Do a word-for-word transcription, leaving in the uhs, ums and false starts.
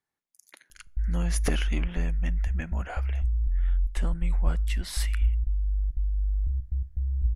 No es terriblemente memorable. Tell me what you see.